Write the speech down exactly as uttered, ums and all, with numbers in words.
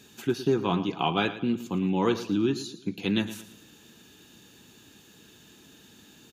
Einflüsse waren die Arbeiten von Morris Louis und Kenneth